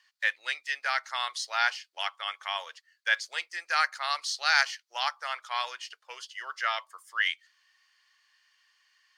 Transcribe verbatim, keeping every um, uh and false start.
at linkedin.com slash lockedoncollege. That's linkedin.com slash lockedoncollege to post your job for free.